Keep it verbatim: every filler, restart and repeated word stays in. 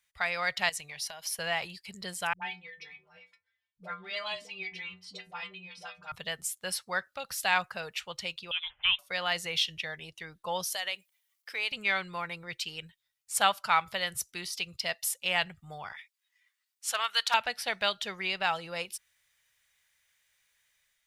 prioritizing yourself so that you can design your dream life. From realizing your dreams to finding your self-confidence, this workbook style coach will take you on a self-realization journey through goal setting, creating your own morning routine, self-confidence boosting tips, and more. Some of the topics are built to reevaluate